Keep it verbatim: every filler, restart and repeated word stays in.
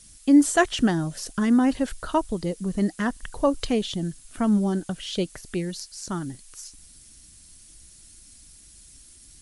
In such mouths I might have coupled it with an apt quotation from one of Shakespeare's sonnets.